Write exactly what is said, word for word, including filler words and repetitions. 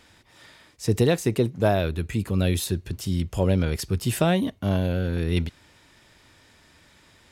C'est-à-dire que c'est quel... bah, depuis qu'on a eu ce petit problème avec Spotify, euh, et